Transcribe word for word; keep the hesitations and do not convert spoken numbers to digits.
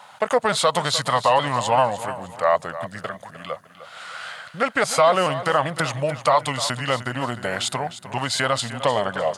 perché ho pensato che si trattava di una zona non frequentata e quindi tranquilla. Nel piazzale ho interamente smontato il sedile anteriore destro, dove si era seduta la ragazza.